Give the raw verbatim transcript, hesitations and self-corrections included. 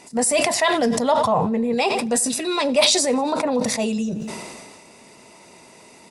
بس هي كانت فعلا انطلاقه من هناك، بس الفيلم ما نجحش زي ما هم كانوا متخيلين.